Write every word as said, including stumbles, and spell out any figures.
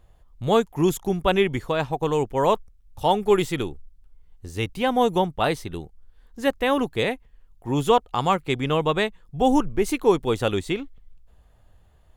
মই ক্ৰুজ কোম্পানীৰ বিষয়াসকলৰ ওপৰত খং কৰিছিলো যেতিয়া মই গম পাইছিলো যে তেওঁলোকে ক্ৰুজত আমাৰ কেবিনৰ বাবে বহুত বেছিকৈ পইচা লৈছিল।